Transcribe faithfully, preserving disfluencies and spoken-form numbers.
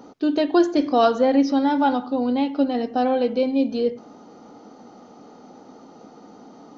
Tutte queste cose risuonavano come un'eco nelle parole degne di